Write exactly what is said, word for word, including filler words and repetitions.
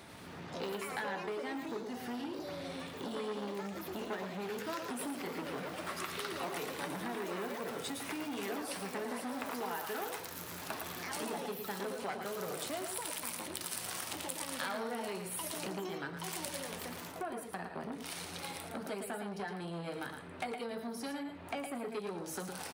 Es uh, vegan, cruelty free y hipoalergénico y sintético. Ok, vamos a ver los broches finitos. Esta vez son cuatro. Y aquí están los cuatro broches. Ahora es el dilema. ¿Cuál es para cuál? Ustedes saben ya mi dilema. El que me funcione, ese es el que yo uso.